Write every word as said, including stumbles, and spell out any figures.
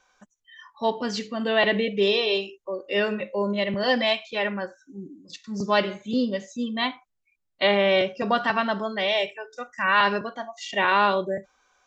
roupas de quando eu era bebê, eu ou minha irmã, né, que eram umas, tipo, uns bodyzinhos, assim, né, é, que eu botava na boneca, eu trocava, eu botava fralda.